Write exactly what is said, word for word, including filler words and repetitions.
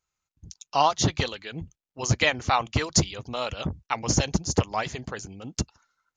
Archer Gilligan was again found guilty of murder and was sentenced to life imprisonment.